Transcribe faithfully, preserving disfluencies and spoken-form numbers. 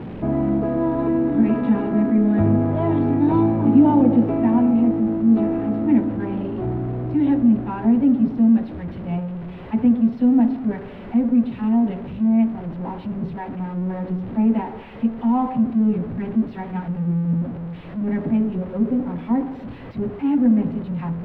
Great job, everyone. Let us know. If you all would just bow your heads and close your eyes, we're going to pray. Dear Heavenly Father, I thank you so much for today. I thank you so much for every child and parent that is watching this right now. Lord, I just pray that they all can feel your presence right now in the room. And Lord, I pray that you will open our hearts to whatever message you have.